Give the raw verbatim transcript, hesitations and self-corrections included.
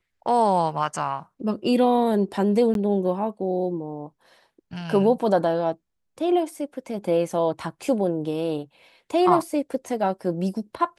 어, 맞아. 막 이런 반대 운동도 하고, 뭐, 그 음, 무엇보다 내가 테일러 스위프트에 대해서 다큐 본 게, 테일러 어, 스위프트가 그 미국 팝